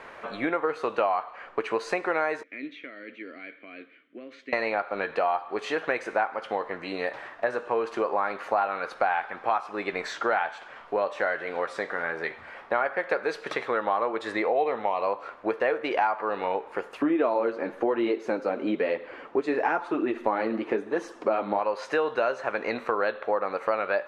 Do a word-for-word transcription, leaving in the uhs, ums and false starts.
universal dock, which will synchronize and charge your iPod while standing up on a dock, which just makes it that much more convenient as opposed to it lying flat on its back and possibly getting scratched while charging or synchronizing. Now I picked up this particular model, which is the older model without the Apple remote, for three dollars and forty-eight cents on eBay, which is absolutely fine because this uh, model still does have an infrared port on the front of it,